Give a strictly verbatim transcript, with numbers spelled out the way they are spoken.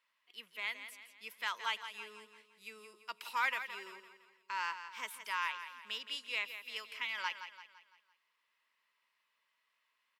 event, you felt like you, you, a part of you uh, has died. Maybe you have feel kind of like